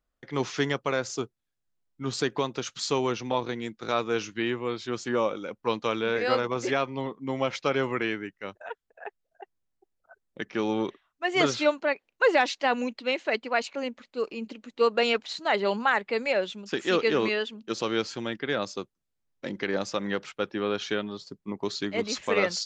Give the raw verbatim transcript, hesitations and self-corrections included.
que no fim aparece não sei quantas pessoas morrem enterradas vivas. Eu assim, olha, pronto, olha, Meu agora é baseado num- numa história verídica. Aquilo. Mas esse Mas filme, pra- mas eu acho que está muito bem feito. Eu acho que ele interpretou, interpretou bem a personagem. Ele marca mesmo. sim, Tu eu, ficas eu, mesmo. eu só vi esse filme em criança. Em criança, a minha perspectiva das cenas, tipo, não É consigo separar diferente.